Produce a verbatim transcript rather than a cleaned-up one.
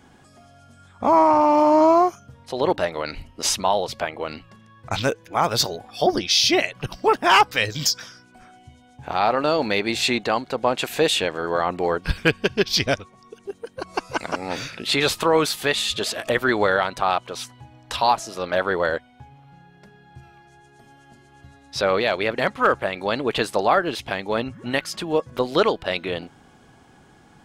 Aww. It's a little penguin. The smallest penguin. And the, wow, there's a... Holy shit! What happened? I don't know. Maybe she dumped a bunch of fish everywhere on board. she, had... I don't know. She just throws fish just everywhere on top. Just tosses them everywhere. So yeah, we have an emperor penguin, which is the largest penguin, next to a, the little penguin.